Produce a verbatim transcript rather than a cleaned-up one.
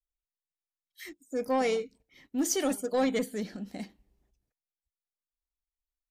すごい。むしろすごいですよね。